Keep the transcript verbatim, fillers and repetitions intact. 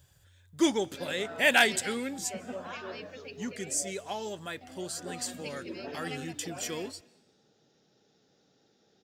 Google Play, and iTunes. You can see all of my post links for our YouTube shows.